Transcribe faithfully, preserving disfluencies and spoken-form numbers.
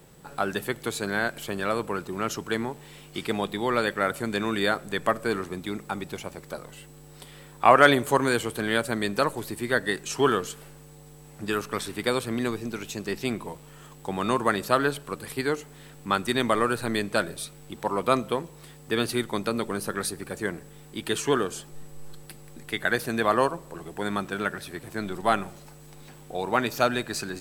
al defecto señalado por el Tribunal Supremo y que motivó la declaración de nulidad de parte de los veintiún ámbitos afectados. Ahora el informe de sostenibilidad ambiental justifica que suelos de los clasificados en mil novecientos ochenta y cinco como no urbanizables, protegidos, mantienen valores ambientales y, por lo tanto, deben seguir contando con esta clasificación, y que suelos que carecen de valor, por lo que pueden mantener la clasificación de urbano o urbanizable, que se les